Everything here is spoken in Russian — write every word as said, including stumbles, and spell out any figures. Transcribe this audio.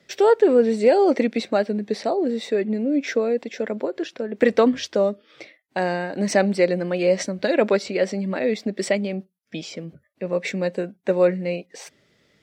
Что ты вот сделала, три письма ты написала за сегодня, ну и чё, это чё, работа, что ли? При том, что э, на самом деле на моей основной работе я занимаюсь написанием писем. И, в общем, это довольно